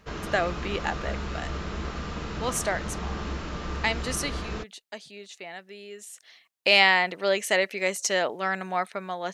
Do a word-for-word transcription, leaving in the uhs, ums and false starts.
That would be epic, but we'll start small. I'm just a huge, a huge fan of these, and really excited for you guys to learn more from Melissa